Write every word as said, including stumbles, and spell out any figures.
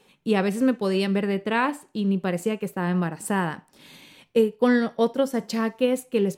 y a veces me podían ver detrás y ni parecía que estaba embarazada. Eh, con otros achaques que les